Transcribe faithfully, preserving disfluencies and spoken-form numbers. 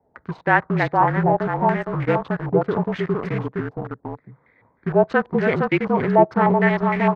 Die Staaten Lateinamerikanas und wirtschaftliche Unterstützung geboten. Die wirtschaftliche Entwicklung in Lateinamerika